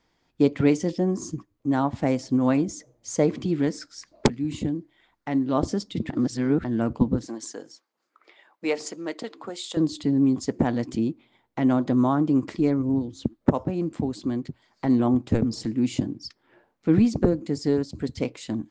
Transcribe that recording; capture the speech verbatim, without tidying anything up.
Yet residents now face noise, safety risks, pollution, and losses to Maseru and local businesses. We have submitted questions to the municipality and are demanding clear rules, proper enforcement, and long-term solutions. Voorheesburg deserves protection,